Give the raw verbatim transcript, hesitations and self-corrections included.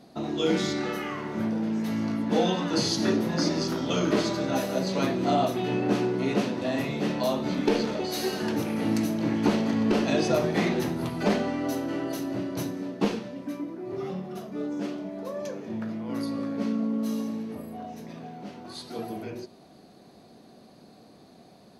Loose. All of the stiffness is loose tonight. That's right. Up in the name of Jesus. As our feet. Still the midst.